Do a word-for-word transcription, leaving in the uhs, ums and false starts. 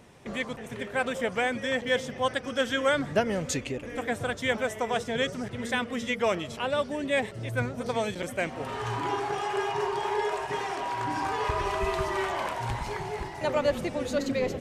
W biegu niestety wkradły się błędy, pierwszy płotek uderzyłem. Damian Czykier. Trochę straciłem przez to właśnie rytm i musiałem później gonić, ale ogólnie jestem zadowolony z występu. Naprawdę przy tej publiczności biega się